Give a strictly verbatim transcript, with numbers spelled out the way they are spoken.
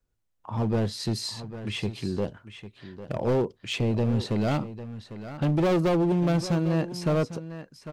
habersiz, habersiz bir şekilde. Bir şekilde. Ya o şeyde ya mesela, şeyde mesela hani biraz daha bugün ben seninle Serhat